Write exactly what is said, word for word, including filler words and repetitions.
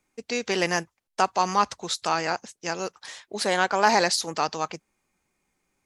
tyypillinen tapa matkustaa ja, ja usein aika lähelle suuntautuvakin